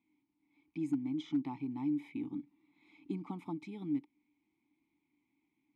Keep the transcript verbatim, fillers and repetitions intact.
Diesen Menschen da hineinführen, ihn konfrontieren mit